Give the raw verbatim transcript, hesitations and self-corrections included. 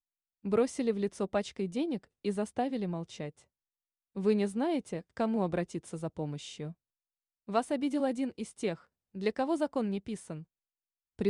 Бросили в лицо пачкой денег и заставили молчать. Вы не знаете, к кому обратиться за помощью? Вас обидел один из тех, для кого закон не писан.